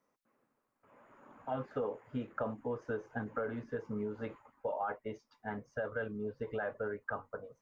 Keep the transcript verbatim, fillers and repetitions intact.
Also, he composes and produces music for artists and several music library companies.